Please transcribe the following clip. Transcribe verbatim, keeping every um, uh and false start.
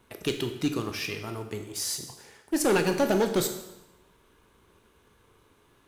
che tutti conoscevano benissimo. Questa è una cantata molto